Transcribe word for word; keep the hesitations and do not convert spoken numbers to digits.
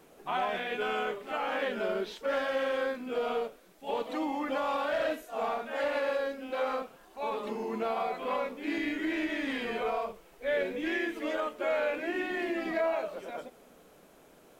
Eine kleine Spende, Fortuna ist am Ende, Fortuna kommt nie wieder in die dritte Liga.